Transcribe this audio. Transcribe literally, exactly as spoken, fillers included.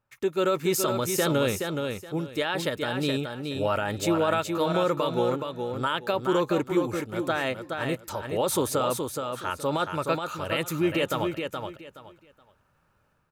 नश्ट करप ही समस्या न्हय, पूण त्या शेतांनी वरांचीं वरां कमर बागोवन नाका पुरो करपी उश्णताय आनी थकवो सोंसप हाचो मात म्हाका खरेंच वीट येता.